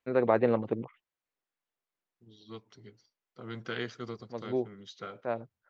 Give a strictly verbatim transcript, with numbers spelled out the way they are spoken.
تساندك بعدين لمّا تكبر. بالضبط كده. طَب أنت إيه خططك طيب في مضبوط، المستقبل؟ فعلًا.